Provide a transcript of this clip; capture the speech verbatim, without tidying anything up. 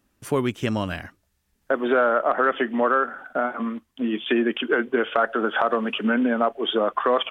before we came on air? It was a, a horrific murder. Um, you see the, the effect it has had on the community, and that was uh, crossed